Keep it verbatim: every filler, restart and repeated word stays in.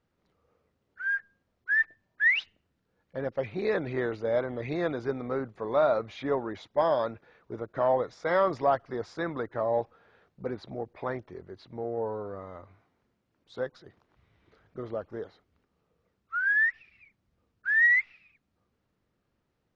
And if a hen hears that, and the hen is in the mood for love, she'll respond with a call that sounds like the assembly call, but it's more plaintive. It's more uh, sexy. It goes like this.